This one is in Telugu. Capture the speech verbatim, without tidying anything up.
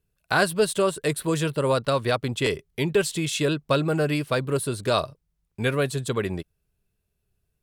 ఆస్బెస్టాస్ ఎక్స్పోజర్ తర్వాత వ్యాపించే ఇంటర్స్టీషియల్ పల్మనరీ ఫైబ్రోసిస్గా నిర్వచించబడింది.